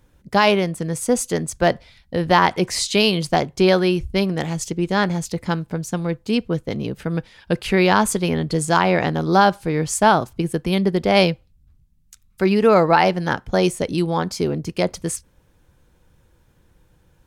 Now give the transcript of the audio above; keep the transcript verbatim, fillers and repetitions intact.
guidance and assistance, but that exchange, that daily thing that has to be done has to come from somewhere deep within you, from a curiosity and a desire and a love for yourself. Because at the end of the day, for you to arrive in that place that you want to, and to get to this